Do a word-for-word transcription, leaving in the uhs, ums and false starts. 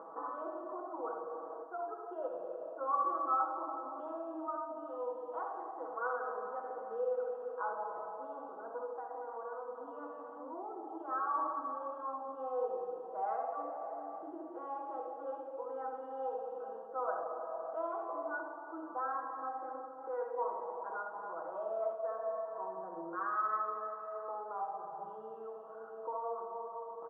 ambiente conosco. Sobre o quê? Sobre o nosso meio ambiente. Essa semana, do dia primeiro ao dia cinco, nós vamos estar comemorando o Dia Mundial do Meio Ambiente, certo? O que é, quer dizer o meio ambiente, professora? É os nossos cuidados que nós temos que ter com a nossa floresta, com os animais, com o nosso rio, com